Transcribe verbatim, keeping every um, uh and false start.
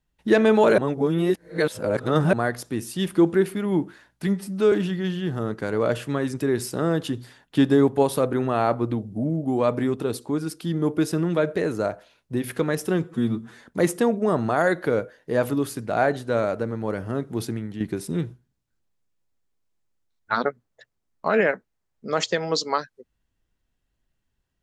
E a memória mangonha, cara, RAM, marca específica, eu prefiro trinta e dois gigas de RAM, cara. Eu acho mais interessante, que daí eu posso abrir uma aba do Google, abrir outras coisas que meu P C não vai pesar. Daí fica mais tranquilo. Mas tem alguma marca, é a velocidade da, da memória RAM que você me indica assim? Claro. Olha, nós temos marcas